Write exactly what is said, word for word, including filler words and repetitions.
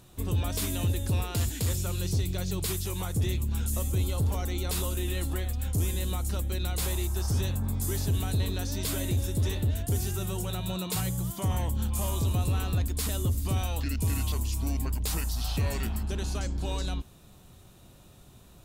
Put my scene on decline. Yes, I'm the shit, got your bitch on my dick. Up in your party, I'm loaded and ripped. Lean in my cup and I'm ready to sip. Rich in my name, now she's ready to dip. Bitches love it when I'm on the microphone. Hoes on my line like a telephone. Get it, get it, chop the screws, make a text and shout it. Let it sight porn, I'm